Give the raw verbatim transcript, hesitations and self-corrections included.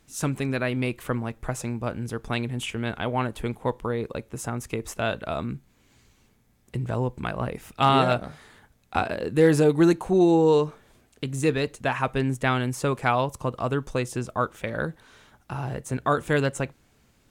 something that I make from like pressing buttons or playing an instrument. I want it to incorporate like the soundscapes that um, envelop my life. Uh, yeah. uh, there's a really cool exhibit that happens down in SoCal. It's called Other Places Art Fair. Uh, it's an art fair that's like